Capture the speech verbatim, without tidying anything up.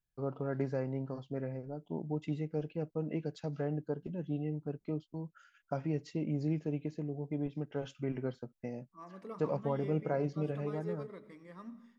अगर थोड़ा डिजाइनिंग का उसमें रहेगा तो वो चीजें करके अपन एक अच्छा ब्रांड करके ना रीनेम करके उसको काफी अच्छे इजीली तरीके से लोगों के बीच में ट्रस्ट बिल्ड कर सकते हैं। हाँ मतलब जब हमने ये अफोर्डेबल भी प्राइस में रहेगा ना। कस्टमाइजेबल रखेंगे हम,